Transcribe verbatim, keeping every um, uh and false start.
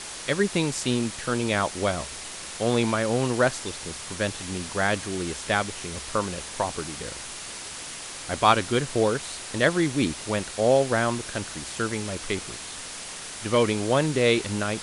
Everything seemed turning out well, only my own restlessness prevented me gradually establishing a permanent property there. I bought a good horse, and every week went all round the country serving my papers, devoting one day and night